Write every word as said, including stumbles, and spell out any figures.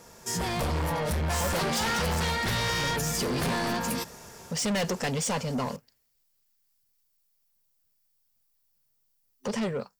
好短的时间，九一年，我现在都感觉夏天到了，不太热。